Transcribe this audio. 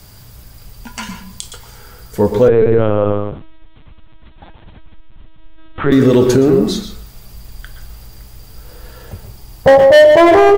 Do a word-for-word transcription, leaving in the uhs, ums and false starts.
For play uh, Pretty Little Tunes.